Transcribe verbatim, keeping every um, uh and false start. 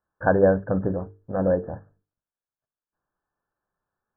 Caridad contigo, no lo echas.